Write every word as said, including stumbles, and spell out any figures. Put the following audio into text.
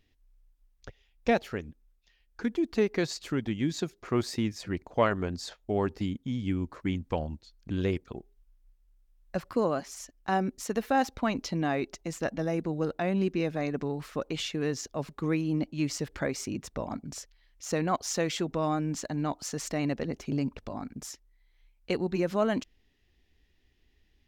Catherine, could you take us through the use of proceeds requirements for the E U Green Bond label? Of course. Um, so the first point to note is that the label will only be available for issuers of green use of proceeds bonds, so not social bonds and not sustainability-linked bonds. It will be a voluntary